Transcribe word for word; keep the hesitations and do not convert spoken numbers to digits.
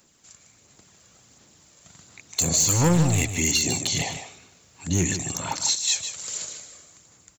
Танцевальные песенки девятнадцать.